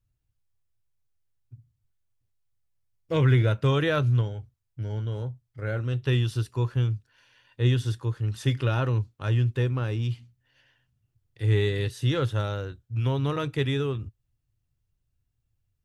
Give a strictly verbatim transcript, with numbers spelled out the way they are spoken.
Obligatorias, no, no, no. Realmente ellos escogen, ellos escogen. Sí, claro, hay un tema ahí. Eh, sí, o sea, no, no lo han querido.